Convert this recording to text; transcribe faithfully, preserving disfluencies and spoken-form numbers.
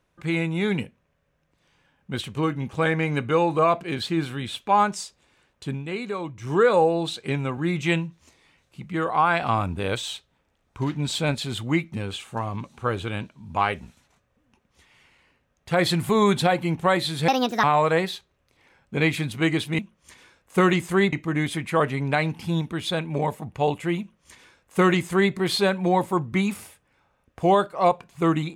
European Union. Mister Putin claiming the buildup is his response to NATO drills in the region. Keep your eye on this. Putin senses weakness from President Biden. Tyson Foods hiking prices heading into the holidays. The nation's biggest meat. thirty-three producer charging nineteen percent more for poultry. thirty-three percent more for beef. Pork up thirty-eight